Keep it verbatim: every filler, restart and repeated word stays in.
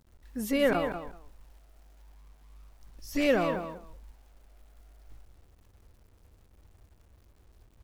zero, zero,